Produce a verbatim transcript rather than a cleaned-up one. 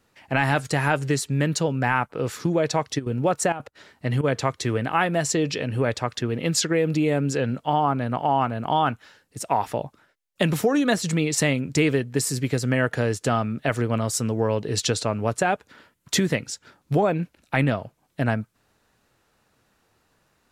And I have to have this mental map of who I talk to in WhatsApp and who I talk to in iMessage and who I talk to in Instagram D Ms and on and on and on. It's awful. And before you message me saying, David, this is because America is dumb, everyone else in the world is just on WhatsApp, two things. One, I know, and I'm